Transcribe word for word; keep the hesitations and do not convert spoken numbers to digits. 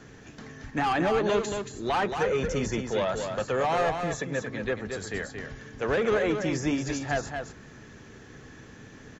Now, I know it looks like the A T Z Plus, but there are a few significant differences here. The regular A T Z just has